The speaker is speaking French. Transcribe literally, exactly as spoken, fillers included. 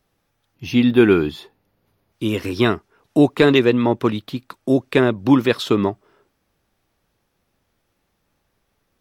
Gilles Deleuze. Et rien, aucun événement politique, aucun bouleversement